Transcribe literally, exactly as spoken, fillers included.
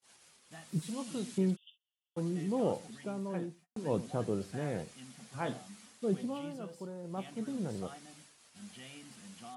一目金の下のみっつのチャートですね。はい。一番上がこれ マックディー になります。